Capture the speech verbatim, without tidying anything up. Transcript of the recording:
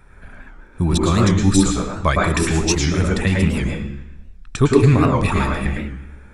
who was going to Busra by good fortune overtaking him, took him up behind him,